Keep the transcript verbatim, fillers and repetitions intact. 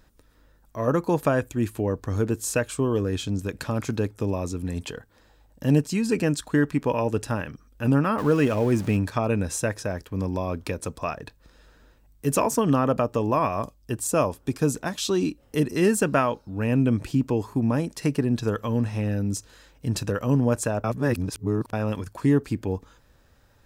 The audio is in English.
Article five thirty-four prohibits sexual relations that contradict the laws of nature, and it's used against queer people all the time, and they're not really always being caught in a sex act when the law gets applied. It's also not about the law itself, because actually it is about random people who might take it into their own hands, into their own WhatsApp, being violent with queer people.